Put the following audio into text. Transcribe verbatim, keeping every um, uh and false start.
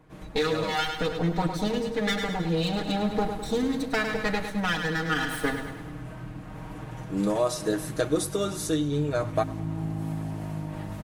Eu boto um pouquinho de pimenta do reino e um pouquinho de páprica defumada na massa. Nossa, deve ficar gostoso isso aí, hein?